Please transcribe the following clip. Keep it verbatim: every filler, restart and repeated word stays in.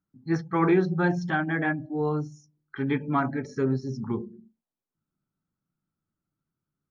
is produced by Standard and Poor's Credit Market Services Group.